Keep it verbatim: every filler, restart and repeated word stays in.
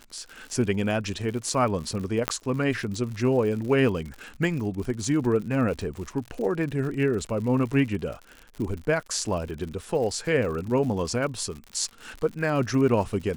sitting in agitated silence under the exclamations of joy and wailing, mingled with exuberant narrative which were poured into her ears by Monna Brigida, who had backslided into false hair in Romola's absence, but now drew it off again